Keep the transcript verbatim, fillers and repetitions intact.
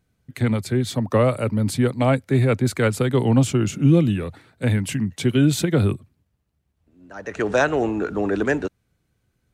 kender til, som gør, at man siger, nej, det her, det skal altså ikke undersøges yderligere af hensyn til rigets sikkerhed? Nej, der kan jo være nogle, nogle elementer,